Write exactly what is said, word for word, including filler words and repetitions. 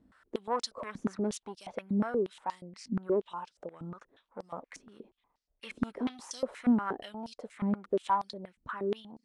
The watercourses must be getting no friends in your part of the world, remarks he. If you come so far only to find the fountain of Pyrene,